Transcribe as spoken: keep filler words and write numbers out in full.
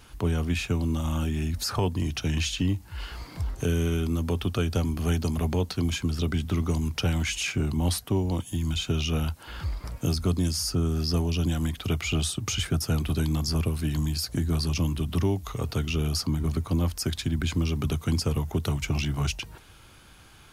pojawi się na jej wschodniej części, no bo tutaj tam wejdą roboty, musimy zrobić drugą część mostu i myślę, że zgodnie z założeniami, które przyświecają tutaj nadzorowi Miejskiego Zarządu Dróg, a także samego wykonawcy, chcielibyśmy, żeby do końca roku ta uciążliwość